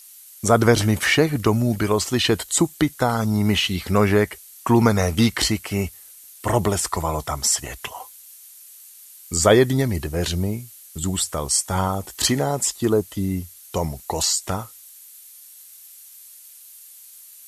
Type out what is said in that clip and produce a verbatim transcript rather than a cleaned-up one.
Za dveřmi všech domů bylo slyšet cupitání myších nožek, tlumené výkřiky, probleskovalo tam světlo. Za jedněmi dveřmi zůstal stát třináctiletý Tom Costa